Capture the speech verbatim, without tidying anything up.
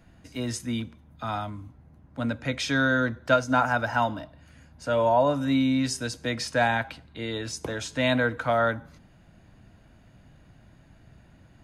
is the um, when the picture does not have a helmet. So all of these, this big stack is their standard card.